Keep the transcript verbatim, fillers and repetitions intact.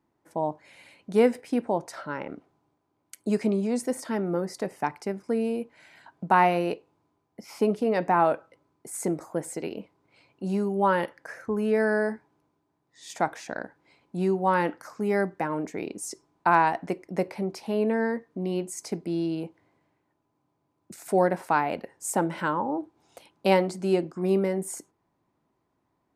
Give people time. You can use this time most effectively by thinking about simplicity. You want clear structure. You want clear boundaries. Uh, the, the container needs to be fortified somehow, and the agreements